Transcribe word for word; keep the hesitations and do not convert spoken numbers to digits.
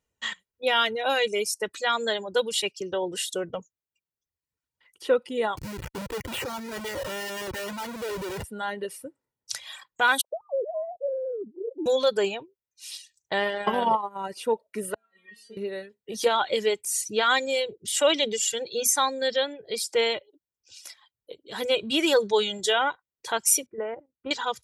Yani, öyle işte, planlarımı da bu şekilde oluşturdum. Çok iyi yapmışsın. Peki şu an, hani, eee, hangi bölgedesin, neredesin? Ben şu Muğla'dayım. Eee A! Çok güzel bir şehir. Ya, evet. Yani, şöyle düşün, insanların, işte, eee, hani, bir yıl boyunca taksitle bir hafta